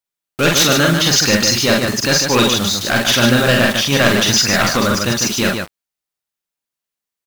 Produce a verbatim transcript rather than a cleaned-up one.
Byl členem České psychiatrické společnosti a členem redakční rady České a slovenské psychiatrie.